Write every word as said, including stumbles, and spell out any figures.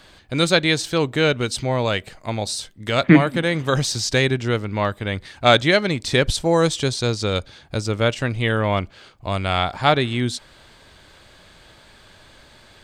And those ideas feel good, but it's more like almost gut marketing versus data-driven marketing. Uh, do you have any tips for us, just as a as a veteran here, on on uh, how to use